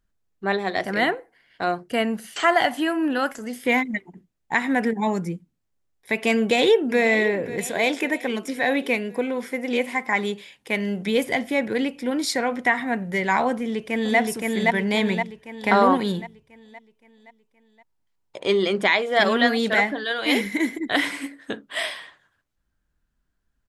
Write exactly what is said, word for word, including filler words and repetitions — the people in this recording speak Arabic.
مالها الاسئله؟ تمام. اه. كان في حلقة فيهم اللي هو تضيف فيها احمد العوضي، فكان جايب آه، سؤال كده كان لطيف قوي، كان كله فضل يضحك عليه. كان بيسأل فيها بيقولك لون الشراب بتاع احمد العوضي اللي كان لابسه في البرنامج كان لونه اه. ايه؟ ال... انت عايزه كان اقول لونه انا ايه الشراب كان بقى؟ لونه ايه؟